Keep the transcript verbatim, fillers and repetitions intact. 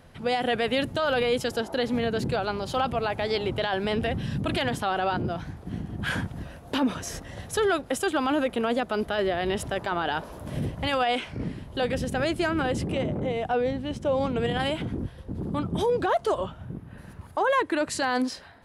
Voy a repetir todo lo que he dicho estos tres minutos que iba hablando sola por la calle, literalmente, porque no estaba grabando. Vamos, esto es, lo, esto es lo malo de que no haya pantalla en esta cámara. Anyway, lo que os estaba diciendo es que eh, habéis visto un... ¿no viene nadie? Un, ¡oh, un gato! ¡Hola, Crocsans!